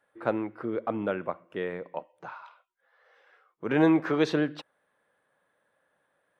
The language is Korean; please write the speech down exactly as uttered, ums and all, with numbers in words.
한 그 앞날밖에 없다. 우리는 그것을